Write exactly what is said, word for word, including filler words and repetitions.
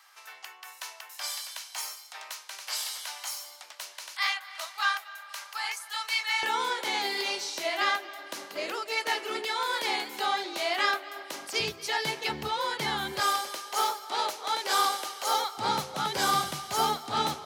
Ecco qua, questo biberone liscerà, le rughe dal grugnone toglierà, ciccia alle chiappone.